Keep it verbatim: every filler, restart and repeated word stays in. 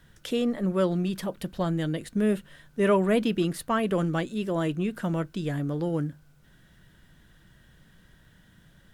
Kane and Will meet up to plan their next move. They're already being spied on by eagle-eyed newcomer D I Malone.